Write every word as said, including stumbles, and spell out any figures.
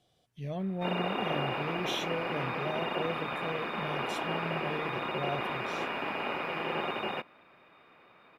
Young woman in blue shirt and black overcoat makes homemade waffles.